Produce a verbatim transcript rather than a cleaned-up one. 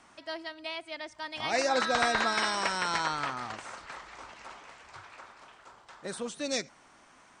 斉藤ひとみです。よろしくお願いします。はい、よろしくお願いします。えそしてね、